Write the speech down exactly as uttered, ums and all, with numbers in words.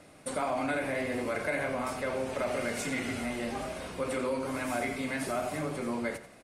उसका ऑनर है या जो वर्कर है वहाँ क्या वो प्रॉपर वैक्सीनेटेड है या, और जो लोग हमें हमारी टीम है साथ में और जो लोग